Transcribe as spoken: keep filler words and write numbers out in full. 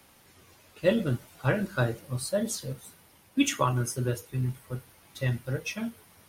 Kelvin, Fahrenheit or Celsius? Which one is the best unit for temperature?